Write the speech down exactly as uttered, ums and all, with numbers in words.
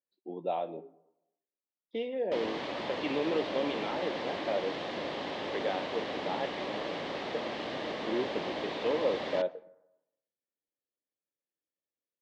o dado. Que é em números nominais, né, cara, se pegar a quantidade, né, grupo de pessoas, cara